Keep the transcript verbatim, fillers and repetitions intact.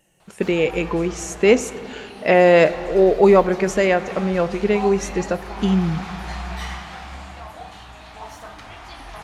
För det är egoistiskt. Eh, och, och jag brukar säga att ja, men jag tycker det är egoistiskt att inte